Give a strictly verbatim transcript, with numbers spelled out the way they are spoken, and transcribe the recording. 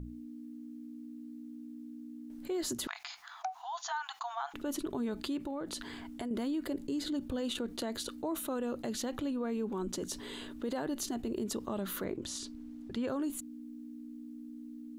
Here's the trick. Hold down the command button on your keyboard and then you can easily place your text or photo exactly where you want it, without it snapping into other frames. The only th